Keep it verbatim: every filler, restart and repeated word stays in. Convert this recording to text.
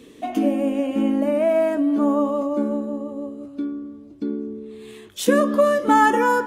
Kelemo Chukwu maro